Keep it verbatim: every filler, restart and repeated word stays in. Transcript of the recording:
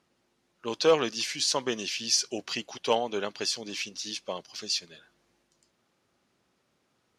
L'auteur le diffuse sans bénéfice, au prix coûtant de l'impression définitive par un professionnel.